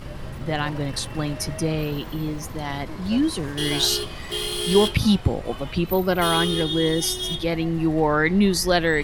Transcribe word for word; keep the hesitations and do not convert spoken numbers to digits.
that I'm going to explain today is that users, your people, the people that are on your list, getting your newsletter,